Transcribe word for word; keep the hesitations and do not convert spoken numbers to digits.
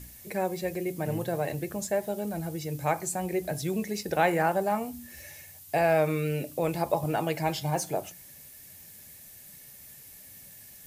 habe ich ja gelebt. Meine Mutter war Entwicklungshelferin. Dann habe ich in Pakistan gelebt als Jugendliche, drei Jahre lang. Ähm, und habe auch einen amerikanischen Highschool-Abschluss.